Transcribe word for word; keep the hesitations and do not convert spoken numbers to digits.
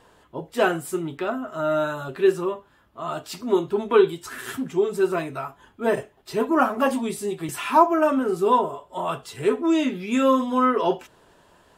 없지 않습니까? 아, 그래서 아, 지금은 돈 벌기 참 좋은 세상이다. 왜? 재고를 안 가지고 있으니까 사업을 하면서 어, 재고의 위험을 없